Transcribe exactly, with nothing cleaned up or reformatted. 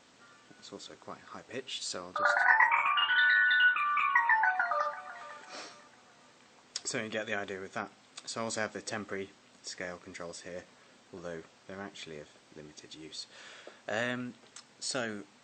It's also quite high pitched, so I'll just... So you get the idea with that. So I also have the temporary scale controls here, although they're actually of limited use. Um, so